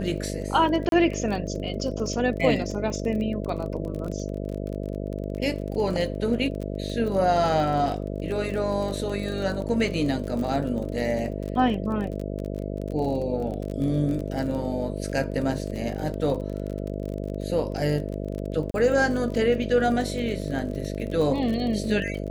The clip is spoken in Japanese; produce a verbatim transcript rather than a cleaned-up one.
フリックスです。あ、ネットフリックスなんですね。ちょっとそれっぽいの探してみようかなと思います。結構ネットフリックスはいろいろそういうあのコメディなんかもあるので、はいはい。こう、うん、あの使ってますね。あと、そう、えっと、これはあのテレビドラマシリーズなんですけど、うんうんうん、ストレン